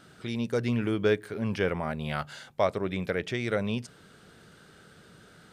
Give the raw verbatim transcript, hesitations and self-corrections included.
clinică din Lübeck, în Germania. Patru dintre cei răniți